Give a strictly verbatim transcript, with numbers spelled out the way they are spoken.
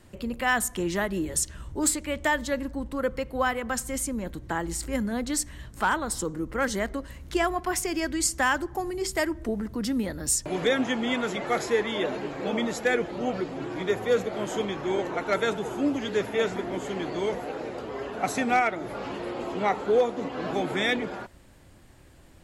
técnicas queijarias. O secretário de Agricultura, Pecuária e Abastecimento, Thales Fernandes, fala sobre o projeto, que é uma parceria do Estado com o Ministério Público de Minas. O governo de Minas, em parceria com o Ministério Público em Defesa do Consumidor, através do Fundo de Defesa do Consumidor, assinaram um acordo, um convênio